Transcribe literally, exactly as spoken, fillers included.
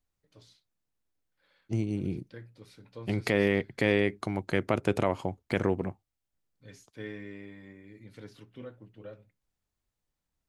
Arquitectos, ¿Y arquitectos. en Entonces, qué, este, qué, como qué parte trabajó? ¿Qué rubro? este, infraestructura cultural.